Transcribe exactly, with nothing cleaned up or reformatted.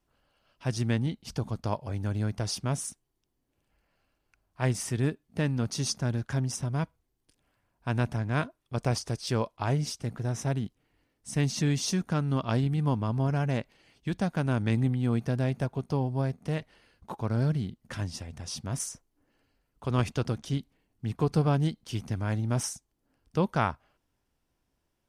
はじめに一言お祈りをいたします。愛する天の父なる神様、あなたが私たちを愛してくださり、先週一週間の歩みも守られ、豊かな恵みをいただいたことを覚えて、心より感謝いたします。このひととき、御言葉に聞いてまいります。どうか、